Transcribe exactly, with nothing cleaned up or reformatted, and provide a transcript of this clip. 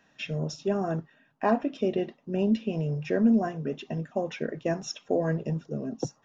Nationalist Jahn advocated maintaining German language and culture against foreign influence.